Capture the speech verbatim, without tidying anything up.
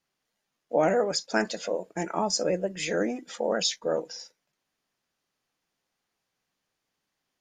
Water was plentiful and also a luxuriant forest growth.